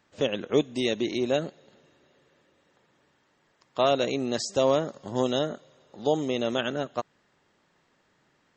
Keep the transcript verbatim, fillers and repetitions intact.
فعل عدي بإلى قال إن استوى هنا ضمن معنى